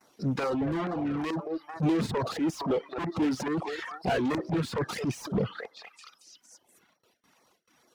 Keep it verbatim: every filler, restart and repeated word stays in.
d'un non-ethnocentrisme opposé à l'ethnocentrisme.